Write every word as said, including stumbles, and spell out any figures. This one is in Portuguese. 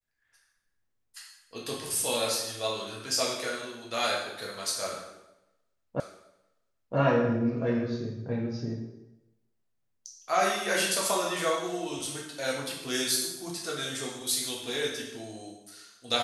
Eu tô por fora, assim, de valores. Eu pensava que era o da Apple, que era mais caro. Ah, aí, aí não sei, aí não sei. Aí a gente só falando de jogos multi- é, multiplayer. Se tu curte também um jogo single player, tipo um Dark